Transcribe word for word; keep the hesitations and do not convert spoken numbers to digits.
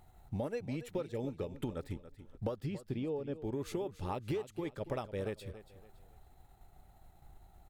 મને બીચ પર જવું ગમતું નથી. બધી સ્ત્રીઓ અને પુરુષો ભાગ્યે જ કોઈ કપડાં પહેરે છે.